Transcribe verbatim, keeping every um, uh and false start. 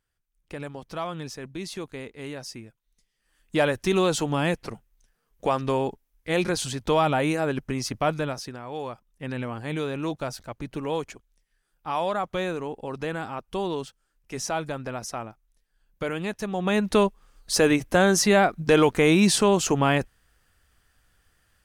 que le mostraban el servicio que ella hacía. Y al estilo de su maestro, cuando él resucitó a la hija del principal de la sinagoga en el Evangelio de Lucas capítulo ocho, ahora Pedro ordena a todos que salgan de la sala. Pero en este momento se distancia de lo que hizo su maestro.